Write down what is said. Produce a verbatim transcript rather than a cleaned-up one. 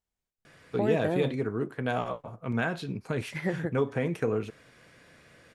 But Poor yeah, if you had to them. get a root canal, imagine like no painkillers